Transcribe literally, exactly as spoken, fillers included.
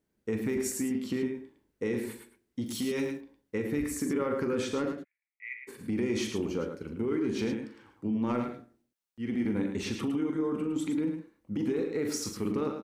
f eksi iki, f ikiye, f eksi bir arkadaşlar f bire eşit olacaktır. Böylece bunlar birbirine eşit oluyor gördüğünüz gibi. Bir de f sıfırda